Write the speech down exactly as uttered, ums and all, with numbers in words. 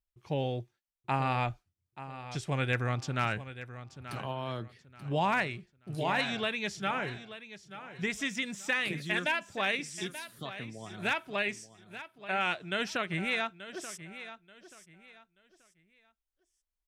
call. Uh, uh, just wanted everyone to know. Just wanted everyone to know. Dog. Why? Why yeah. are you letting us know? Why are you letting us know? This is insane. And that place, it's that place, wild. that place, that place. Uh, no shocker here. No shocker here. No shocker here. No shocker here.